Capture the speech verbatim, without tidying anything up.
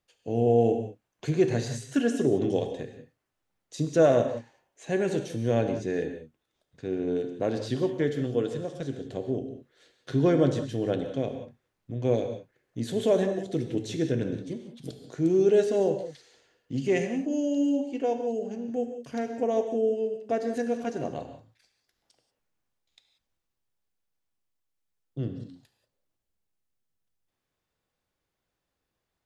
어 그게 다시 스트레스로 오는 것 같아. 진짜 살면서 중요한 이제 그 나를 즐겁게 해주는 거를 생각하지 못하고 그거에만 집중을 하니까 뭔가 이 소소한 행복들을 놓치게 되는 느낌? 뭐 그래서 이게 행복이라고 행복할 거라고까진 생각하진 않아. 음.